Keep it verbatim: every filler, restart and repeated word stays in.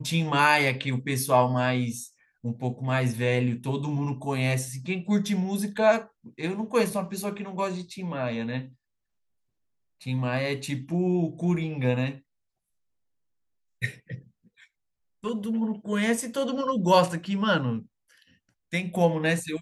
Tim Maia, que o pessoal mais um pouco mais velho, todo mundo conhece. Assim, quem curte música, eu não conheço uma pessoa que não gosta de Tim Maia, né? Tim Maia é tipo o Coringa, né? Todo mundo conhece e todo mundo gosta. Que, mano, tem como, né?